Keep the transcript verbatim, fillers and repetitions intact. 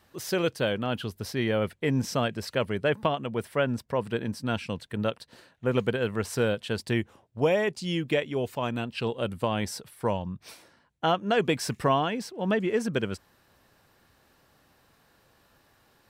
Sillitoe, Nigel's the C E O of Insight Discovery. They've partnered with Friends Provident International to conduct a little bit of research as to where do you get your financial advice from. Um, no big surprise, or maybe it is a bit of a